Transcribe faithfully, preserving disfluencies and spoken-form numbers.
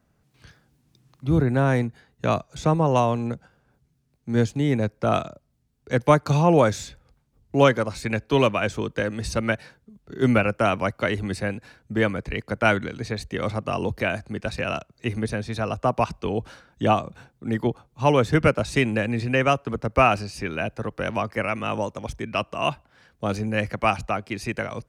Juuri näin, ja samalla on myös niin, että, että vaikka haluaisi loikata sinne tulevaisuuteen, missä me ymmärretään vaikka ihmisen biometriikka täydellisesti ja osataan lukea, että mitä siellä ihmisen sisällä tapahtuu, ja niin kuin haluaisi hypätä sinne, niin sinne ei välttämättä pääse silleen, että rupeaa vaan keräämään valtavasti dataa, vaan sinne ehkä päästäänkin sitä